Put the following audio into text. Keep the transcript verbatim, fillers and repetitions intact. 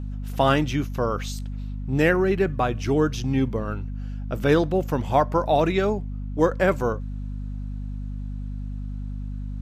Find You First, narrated by George Newbern, available from Harper Audio, wherever